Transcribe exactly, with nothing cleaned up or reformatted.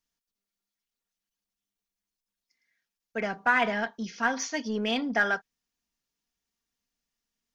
Prepara i fa el seguiment de la